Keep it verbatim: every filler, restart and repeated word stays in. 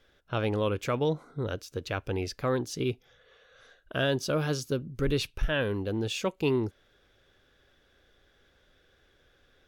having a lot of trouble. That's the Japanese currency. And so has the British pound. And the shocking